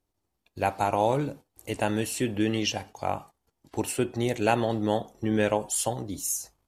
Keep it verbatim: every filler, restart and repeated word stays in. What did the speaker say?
La parole est à Monsieur Denis Jacquat, pour soutenir l'amendement numéro cent dix.